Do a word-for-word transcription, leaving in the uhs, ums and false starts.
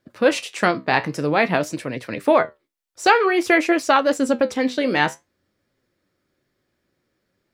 pushed Trump back into the White House in twenty twenty-four. Some researchers saw this as a potentially massive